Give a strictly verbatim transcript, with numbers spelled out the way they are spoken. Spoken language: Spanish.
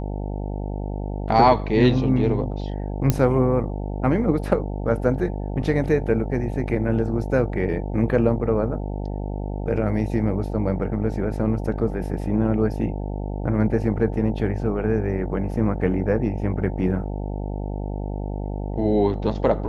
Ah, ok, son Un, hierbas. un sabor, a mí me gusta bastante. Mucha gente de Toluca dice que no les gusta o que nunca lo han probado, pero a mí sí me gusta un buen. Por ejemplo, si vas a unos tacos de cecina o algo así, normalmente siempre tienen chorizo verde de buenísima calidad y siempre pido. Uh, entonces para